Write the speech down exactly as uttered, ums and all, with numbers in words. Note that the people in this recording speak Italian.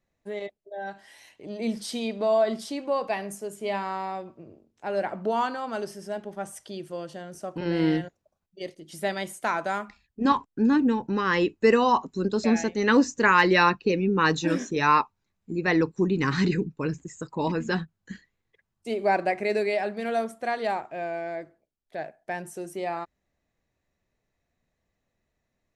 Il, il cibo, il cibo penso sia allora buono, ma allo stesso tempo fa schifo, cioè non so come Mm. non so come dirti. Ci sei mai stata? No, no, no, mai, però appunto sono stata Ok. in Australia che mi immagino sia a livello culinario un po' la stessa cosa. Sì, guarda, credo che almeno l'Australia, eh, cioè, penso sia